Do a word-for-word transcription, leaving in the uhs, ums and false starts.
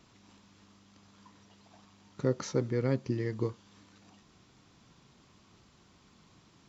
как собирать лего